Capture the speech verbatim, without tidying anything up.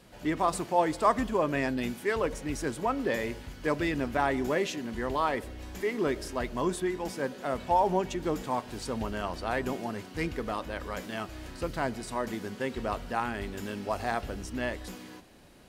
The Apostle Paul, he's talking to a man named Felix, and he says, one day there'll be an evaluation of your life. Felix, like most people, said, uh, Paul, won't you go talk to someone else? I don't want to think about that right now. Sometimes it's hard to even think about dying and then what happens next.